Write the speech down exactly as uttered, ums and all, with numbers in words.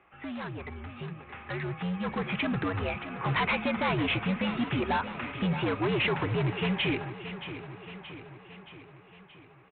最耀眼的明星，而如今又过去这么多年，恐怕他现在也是今非昔比了，并且我也受魂殿的牵制。